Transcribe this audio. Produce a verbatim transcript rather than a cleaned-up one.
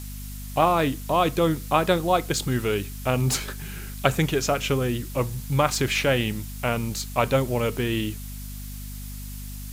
I I don't I don't like this movie, and I think it's actually a massive shame, and I don't want to be